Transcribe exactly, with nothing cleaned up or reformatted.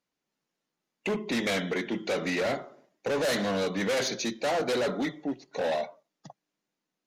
Tutti i membri, tuttavia, provengono da diverse città della Guipúzcoa.